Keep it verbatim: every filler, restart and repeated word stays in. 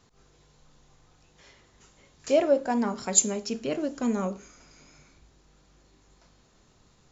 первый канал хочу найти первый канал